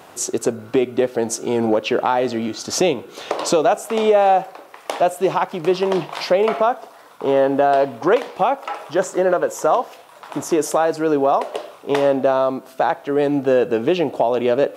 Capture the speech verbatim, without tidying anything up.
It's, it's a big difference in what your eyes are used to seeing. So that's the, uh, that's the Hockey Vision training puck, and uh, great puck just in and of itself. You can see it slides really well, and um, factor in the, the vision quality of it.